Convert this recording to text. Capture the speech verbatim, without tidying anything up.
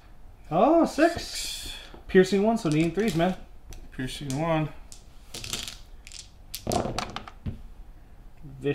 Oh, six. six. Piercing one, so needing threes, man. Piercing one.